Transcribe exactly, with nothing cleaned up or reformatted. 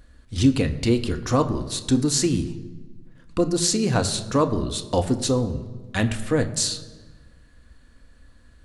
You can take your troubles to the sea, but the sea has troubles of its own and frets.